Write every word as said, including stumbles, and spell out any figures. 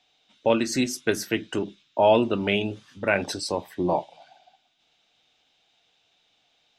Policies specific to all the main branches of law.